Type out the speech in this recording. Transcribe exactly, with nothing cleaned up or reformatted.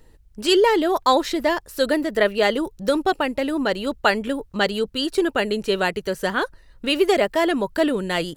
జిల్లాలో ఔషధ, సుగంధ ద్రవ్యాలు, దుంప పంటలు మరియు పండ్లు మరియు పీచును పండించే వాటితో సహా వివిధ రకాల మొక్కలు ఉన్నాయి.